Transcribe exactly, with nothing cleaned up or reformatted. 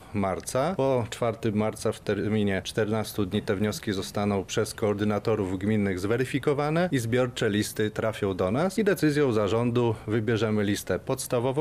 marca. Po czwartego marca w terminie czternastu dni te wnioski zostaną przez koordynatorów gminnych zweryfikowane i zbiorcze listy trafią do nas i decyzją zarządu wybierzemy listę podstawową,